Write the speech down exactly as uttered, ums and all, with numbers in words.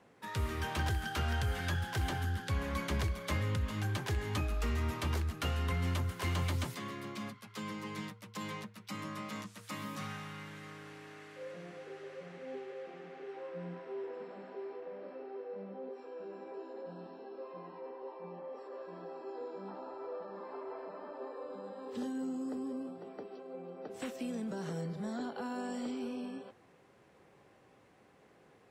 Blue, the feeling behind my eyes.